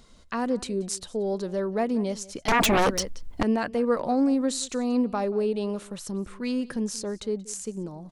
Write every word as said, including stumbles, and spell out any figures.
Attitudes told of their readiness to enter it, and that they were only restrained by waiting for some pre-concerted signal.